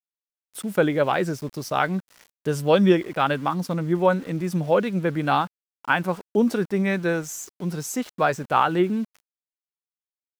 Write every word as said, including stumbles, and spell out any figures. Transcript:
zufälligerweise sozusagen. Das wollen wir gar nicht machen, sondern wir wollen in diesem heutigen Webinar einfach unsere Dinge, das, unsere Sichtweise darlegen,